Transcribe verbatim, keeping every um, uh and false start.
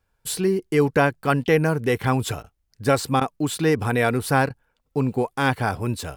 उसले एउटा कन्टेनर देखाउँछ जसमा उसले भनेअनुसार उनको आँखा हुन्छ।